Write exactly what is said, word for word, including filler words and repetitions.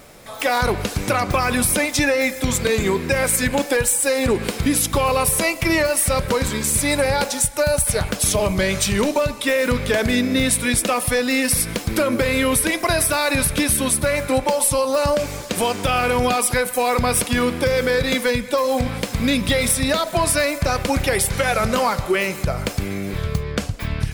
Caro, trabalho sem direitos, nem o décimo terceiro. Escola sem criança, pois o ensino é à distância. Somente o banqueiro que é ministro está feliz. Também os empresários que sustentam o bolsolão votaram as reformas que o Temer inventou. Ninguém se aposenta porque a espera não aguenta.